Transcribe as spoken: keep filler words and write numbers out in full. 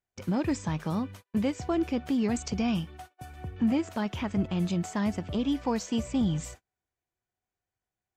motorcycle, this one could be yours today. This bike has an engine size of eighty-four c c's.